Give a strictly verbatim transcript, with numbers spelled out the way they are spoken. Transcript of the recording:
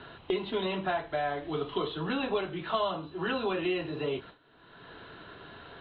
into an impact bag with a push. So really what it becomes, really what it is, is a